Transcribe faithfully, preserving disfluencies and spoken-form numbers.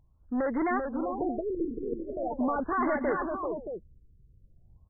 मेघना माझा आहे